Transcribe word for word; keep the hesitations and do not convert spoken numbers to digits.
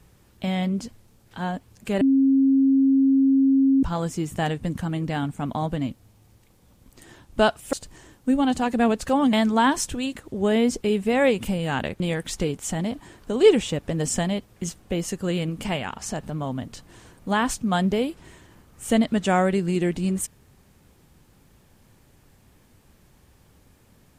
and uh, get policies that have been coming down from Albany. But first, we want to talk about what's going on. And last week was a very chaotic New York State Senate. The leadership in the Senate is basically in chaos at the moment. Last Monday, Senate Majority Leader Dean